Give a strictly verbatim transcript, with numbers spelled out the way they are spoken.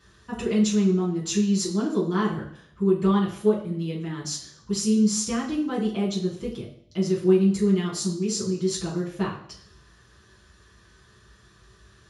After entering among the trees, one of the latter, who had gone afoot in the advance, was seen standing by the edge of the thicket, as if waiting to announce some recently discovered fact.